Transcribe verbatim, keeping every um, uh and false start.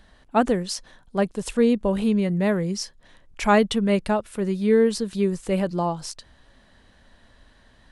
Others, like the three Bohemian Marys, tried to make up for the years of youth they had lost.